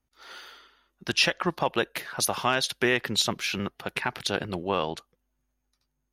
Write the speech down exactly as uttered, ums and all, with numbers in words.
The Czech Republic has the highest beer consumption per capita in the world.